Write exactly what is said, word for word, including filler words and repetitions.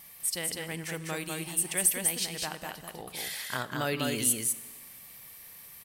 Narendra Modi has addressed the nation about that call. Uh, Modi is